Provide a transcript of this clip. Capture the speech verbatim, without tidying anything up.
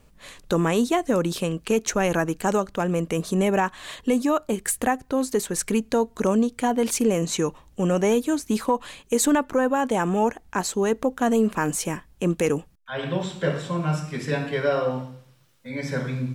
Tomailla, de origen quechua y radicado actualmente en Ginebra, leyó extractos de su escrito Crónica del Silencio. Uno de ellos, dijo, es una prueba de amor a su época de infancia en Perú. Hay dos personas que se han quedado en ese rincón